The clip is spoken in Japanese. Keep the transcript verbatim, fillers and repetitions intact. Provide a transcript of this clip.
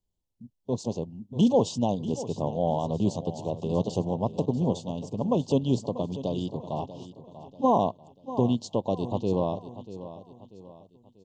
すみません。見もしないんですけども、あの、リュウさんと違って、私はもう全く見もしないんですけど、まあ一応ニュースとか見たりとか、まあ、土日とかで、例えば、